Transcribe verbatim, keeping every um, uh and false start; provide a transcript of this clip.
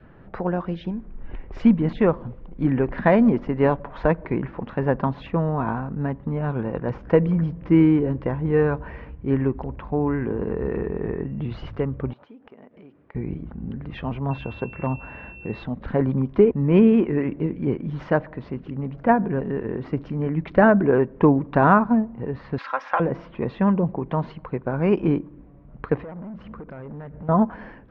pour leur régime? Si, bien sûr, ils le craignent, et c'est d'ailleurs pour ça qu'ils font très attention à maintenir la, la stabilité intérieure et le contrôle euh, du système politique, et que les changements sur ce plan euh, sont très limités, mais euh, ils savent que c'est inévitable, euh, c'est inéluctable, tôt ou tard, euh, ce sera ça la situation, donc autant s'y préparer, et préfère même s'y préparer maintenant